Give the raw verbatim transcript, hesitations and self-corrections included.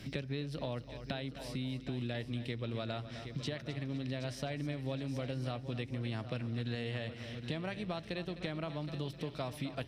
Speaker grills और type C to lightning cable वाला Jack देखने को मिल जाएगा। साइड में वॉल्यूम बटन्स आपको देखने को यहाँ पर मिल रहे हैं। कैमरा की बात करें तो कैमरा बम्प दोस्तों काफ़ी